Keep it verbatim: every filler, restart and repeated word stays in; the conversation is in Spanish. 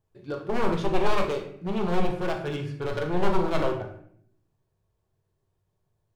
Lo pongo que yo quería que mínimo él fuera feliz, pero terminó como una loca.